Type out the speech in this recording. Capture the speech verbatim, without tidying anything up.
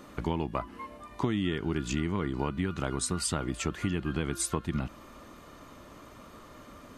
Goluba, koji je uređivao i vodio Dragoslav Savić od hiljadu devetsto